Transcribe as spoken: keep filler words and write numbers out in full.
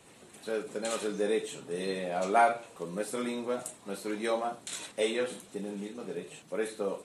Entonces, tenemos el derecho de hablar con nuestra lengua, nuestro idioma. Ellos tienen el mismo derecho. Por esto